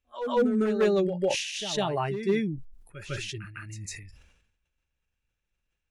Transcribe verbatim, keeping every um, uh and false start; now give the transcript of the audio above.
Oh, Marilla, what shall I do? questioned Anne in tears.